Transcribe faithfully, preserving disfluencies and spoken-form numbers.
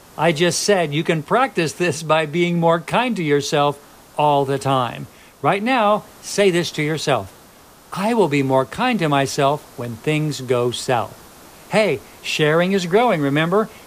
I just said you can practice this by being more kind to yourself all the time. Right now, say this to yourself. I will be more kind to myself when things go south. Hey, sharing is growing, remember?